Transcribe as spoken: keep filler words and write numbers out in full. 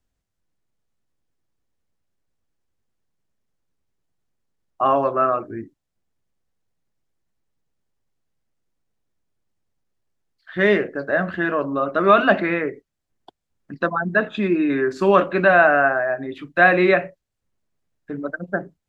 اه والله العظيم. خير، كانت ايام خير والله. طب يقول لك ايه، انت ما عندكش صور كده يعني شفتها ليا في المدرسه؟